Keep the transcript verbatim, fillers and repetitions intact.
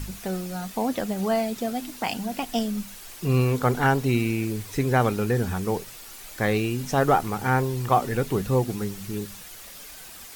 từ phố trở về quê chơi với các bạn, với các em. Ừ, còn An thì sinh ra và lớn lên ở Hà Nội. Cái giai đoạn mà An gọi đấy là tuổi thơ của mình thì